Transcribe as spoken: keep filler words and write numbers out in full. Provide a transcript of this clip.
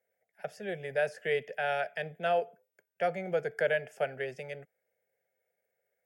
Absolutely, that's great. Uh, and now, talking about the current fundraising, and